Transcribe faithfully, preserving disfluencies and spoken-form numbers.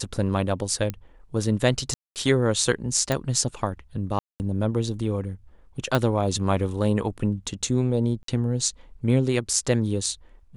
discipline, my double said, was invented to secure a certain stoutness of heart and body in the members of the order, which otherwise might have lain open to too many timorous, merely abstemious,